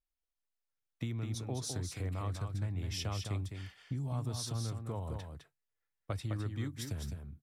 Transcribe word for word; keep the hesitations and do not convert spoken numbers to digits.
Demons also came out of many, shouting, "You are the Son of God." But he rebukes them,